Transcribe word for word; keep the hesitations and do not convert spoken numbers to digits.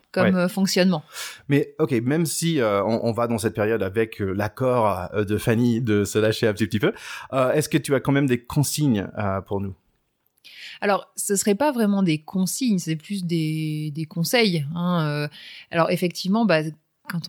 comme ouais. fonctionnement. Mais ok, même si euh, on, on va dans cette période avec euh, l'accord euh, de Fanny de se lâcher un petit, petit peu, euh, est-ce que tu as quand même des consignes euh, pour nous? Alors, ce ne serait pas vraiment des consignes, c'est plus des, des conseils. Hein. Alors, effectivement, bah, quand